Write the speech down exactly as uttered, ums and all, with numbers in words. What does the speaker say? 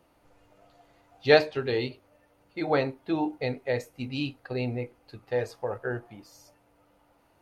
Yesterday, he went to an S T D clinic to test for herpes.